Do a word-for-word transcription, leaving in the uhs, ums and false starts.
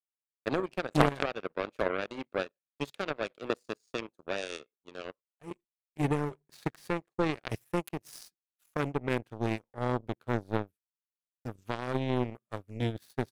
I know we kind of talked yeah. about it a bunch already, but just kind of like in a succinct way, you know? I, you know, succinctly, I think it's fundamentally all because of the volume of new systems